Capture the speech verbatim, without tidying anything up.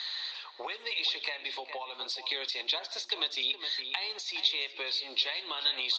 When the issue came before Parliament's Security and Justice Committee, A N C chairperson Jane Munn and his